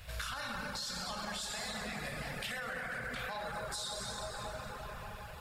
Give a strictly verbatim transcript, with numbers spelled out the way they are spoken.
kindness and understanding and caring and tolerance.